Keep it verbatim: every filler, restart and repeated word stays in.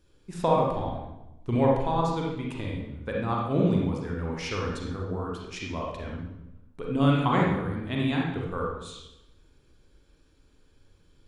He thought upon, the more positive it became that not only was there no assurance in her words that she loved him, but none either in any act of hers.